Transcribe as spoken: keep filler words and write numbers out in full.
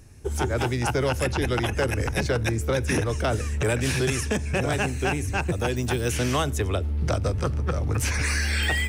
Ținea de Ministerul Afacerilor Interne și Administrației Locale. Era din turism. Numai din turism. A doua din ce... Sunt nuanțe, Vlad. Da, da, da, da, da, am înțeles.